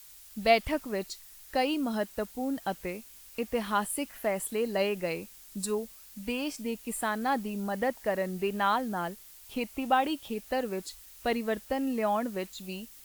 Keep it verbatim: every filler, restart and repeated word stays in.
ਬੈਠਕ ਵਿੱਚ ਕਈ ਮਹੱਤਵਪੂਰਨ ਅਤੇ ਇਤਿਹਾਸਿਕ ਫੈਸਲੇ ਲਏ ਗਏ ਜੋ ਦੇਸ਼ ਦੇ ਕਿਸਾਨਾਂ ਦੀ ਮਦਦ ਕਰਨ ਦੇ ਨਾਲ ਨਾਲ ਖੇਤੀਬਾੜੀ ਖੇਤਰ ਵਿੱਚ ਪਰਿਵਰਤਨ ਲਿਆਉਣ ਵਿੱਚ ਵੀ